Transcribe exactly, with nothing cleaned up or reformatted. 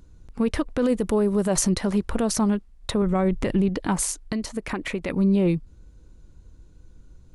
We took Billy the boy with us until he put us on a, to a road that led us into the country that we knew.